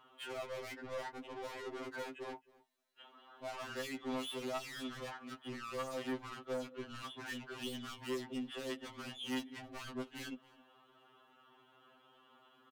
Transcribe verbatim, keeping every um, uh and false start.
Assalamualaikum warahmatullahi wabarakatuh. Waalaikumsalam warahmatullahi wabarakatuh. Nasrin kalian ambil inside the masjid yang berbatin.